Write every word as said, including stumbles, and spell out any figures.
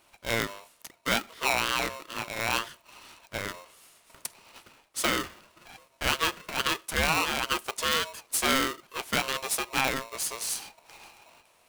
Um, but hello, everyone. Um, so, we're not, we're not too early enough for time, so if any of us know, this is